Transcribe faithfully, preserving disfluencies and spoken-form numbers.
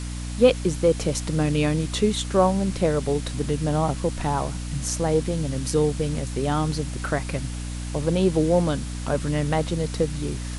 Yet is their testimony only too strong and terrible to the demoniacal power, enslaving and absorbing as the arms of the kraken, of an evil woman over an imaginative youth.